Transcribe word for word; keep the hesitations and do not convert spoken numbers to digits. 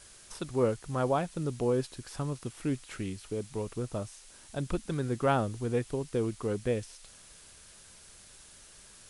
At work, my wife and the boys took some of the fruit trees we had brought with us, and put them in the ground where they thought they would grow best.